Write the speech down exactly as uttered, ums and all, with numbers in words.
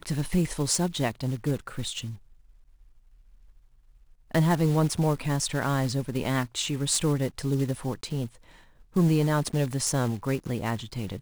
of a faithful subject and a good Christian. And having once more cast her eyes over the act, she restored it to Louis the Fourteenth, whom the announcement of the sum greatly agitated.